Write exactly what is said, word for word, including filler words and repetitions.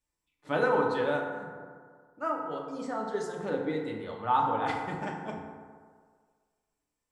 反正我觉得，那我印象最深刻的毕业典礼，我们拉回来。